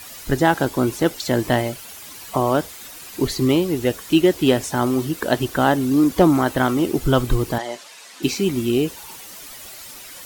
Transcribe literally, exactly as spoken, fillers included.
प्रजा का कॉन्सेप्ट चलता है और उसमें व्यक्तिगत या सामूहिक अधिकार न्यूनतम मात्रा में उपलब्ध होता है। इसीलिए